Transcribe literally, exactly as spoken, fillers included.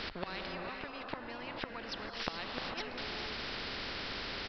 Why do you offer me four million for what is worth five million?